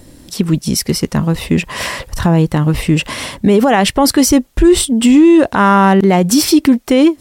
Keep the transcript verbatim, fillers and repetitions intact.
qui vous disent que c'est un refuge. Le travail est un refuge. Mais voilà, je pense que c'est plus dû à la difficulté